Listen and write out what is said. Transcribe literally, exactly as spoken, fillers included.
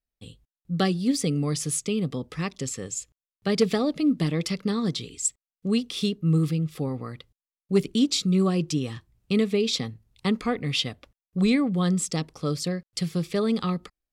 by using more sustainable practices, by developing better technologies. We keep moving forward. With each new idea, innovation, and partnership, we're one step closer to fulfilling our